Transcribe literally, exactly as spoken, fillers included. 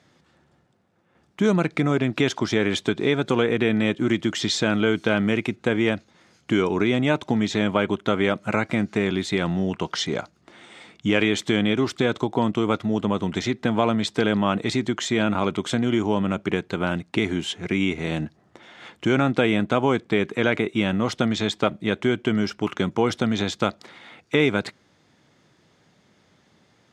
Työmarkkinoiden keskusjärjestöt eivät ole edenneet yrityksissään löytää merkittäviä työurien jatkumiseen vaikuttavia rakenteellisia muutoksia. Järjestöjen edustajat kokoontuivat muutama tunti sitten valmistelemaan esityksiään hallituksen ylihuomenna pidettävään kehysriiheen. Työnantajien tavoitteet eläkeiän nostamisesta ja työttömyysputken poistamisesta eivät